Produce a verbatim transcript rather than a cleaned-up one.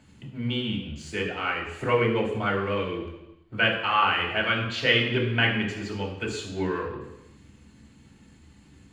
It means, said I, throwing off my robe, that I have unchained the magnetism of this world.